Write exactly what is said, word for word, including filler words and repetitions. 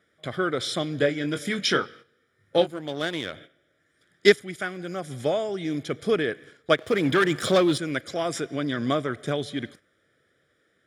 to hurt us someday in the future, over millennia. If we found enough volume to put it, like putting dirty clothes in the closet when your mother tells you to